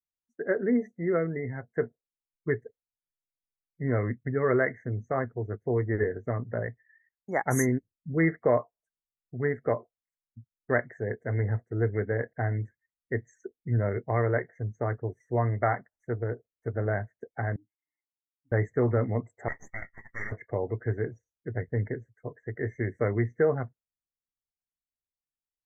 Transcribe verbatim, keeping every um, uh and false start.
At least you only have to, with, you know, your election cycles are four years, aren't they? Yes. I mean, we've got, we've got Brexit and we have to live with it. And it's, you know, our election cycle swung back to the, to the left, and they still don't want to touch that coal because it's, they think it's a toxic issue. So we still have